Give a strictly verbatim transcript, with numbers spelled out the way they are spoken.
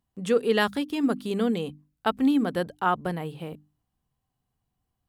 جو علاقے کے مکینوں نے اپنی مدد آپ بنائی ہے۔